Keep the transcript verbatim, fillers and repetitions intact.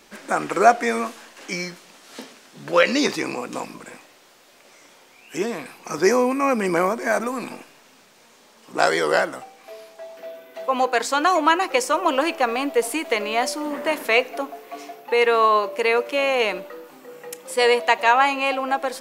Tan rápido y buenísimo el hombre. Sí, ha sido uno de mis mejores alumnos, Flavio Gala. Como personas humanas que somos, lógicamente sí, tenía sus defectos, pero creo que se destacaba en él una persona